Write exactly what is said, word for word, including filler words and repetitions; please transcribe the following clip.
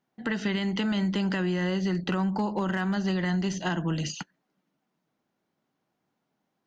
Preferentemente en cavidades del tronco o ramas de grandes árboles.